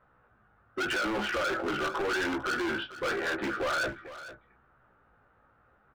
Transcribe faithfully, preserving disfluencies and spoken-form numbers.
The General Strike was recorded and produced by Anti-Flag.